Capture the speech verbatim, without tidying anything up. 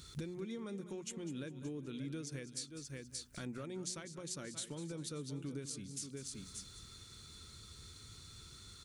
Then William and the coachman let go the leaders' heads, and running side by side swung themselves into their seats.